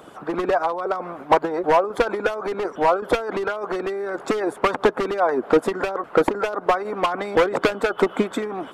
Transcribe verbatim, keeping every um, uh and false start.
दिलेल्या अहवालामध्ये वाळूचा लिलाव गेले वाळूचा लिलाव गेल्याचे स्पष्ट केले आहे. तहसीलदार तहसीलदार बाई माने वरिष्ठांच्या चुकीची